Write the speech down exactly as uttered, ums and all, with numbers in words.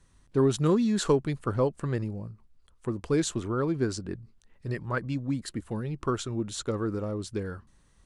There was no use hoping for help from anyone, for the place was rarely visited, and it might be weeks before any person would discover that I was there.